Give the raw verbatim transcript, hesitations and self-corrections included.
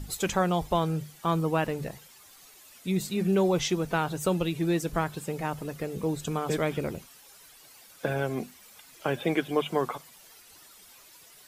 to turn up on, on the wedding day. You, you've no issue with that as somebody who is a practicing Catholic and goes to Mass it, regularly? Um, I think it's much more